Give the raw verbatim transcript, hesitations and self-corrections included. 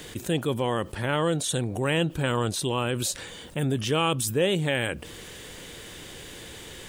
We think of our parents' and grandparents' lives and the jobs they had.